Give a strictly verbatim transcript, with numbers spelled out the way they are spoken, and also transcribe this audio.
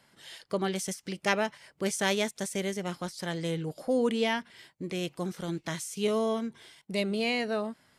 Como les explicaba, pues hay hasta seres de bajo astral de lujuria, de confrontación, de miedo.